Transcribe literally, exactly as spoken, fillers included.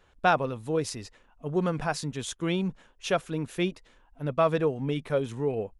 babble of voices, a woman passenger's scream, shuffling feet, and above it all Miko's roar.